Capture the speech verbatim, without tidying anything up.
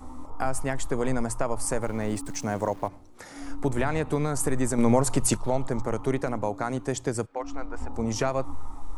а сняг ще вали на места в Северна и Източна Европа. Под влиянието на средиземноморски циклон температурите на Балканите ще започнат да се понижават